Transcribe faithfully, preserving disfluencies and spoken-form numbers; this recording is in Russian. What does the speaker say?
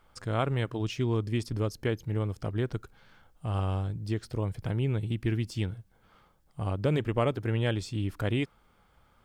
Армия получила двести двадцать пять миллионов таблеток а, декстроамфетамина и первитина. А, данные препараты применялись и в Корее.